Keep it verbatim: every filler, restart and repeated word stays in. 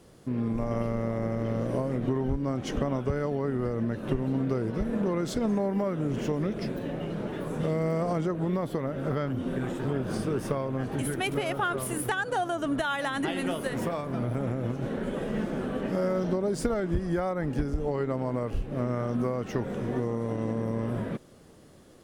grubundan çıkan adaya oy vermek durumundaydı. Dolayısıyla normal bir sonuç. Ancak bundan sonra efendim sağ olun. İsmet Bey efendim sizden de alalım değerlendirmenizi. Sağ olun. Dolayısıyla yarınki oylamalar daha çok